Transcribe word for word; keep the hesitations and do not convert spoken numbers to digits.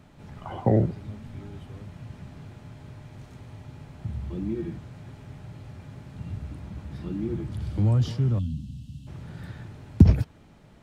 Oh. Unmuted. Unmuted. Why should I?